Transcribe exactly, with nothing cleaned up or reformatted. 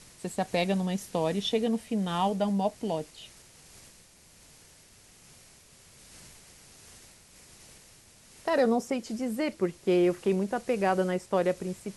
Você se apega numa história e chega no final, dá um mó plot. Cara, eu não sei te dizer, porque eu fiquei muito apegada na história principal.